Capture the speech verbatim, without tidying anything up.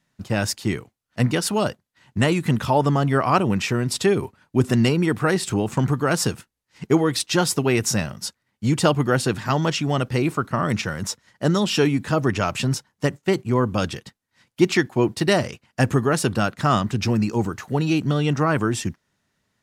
Podcast Q. And guess what? Now you can call them on your auto insurance too with the Name Your Price tool from Progressive. It works just the way it sounds. You tell Progressive how much you want to pay for car insurance, and they'll show you coverage options that fit your budget. Get your quote today at Progressive dot com to join the over twenty-eight million drivers who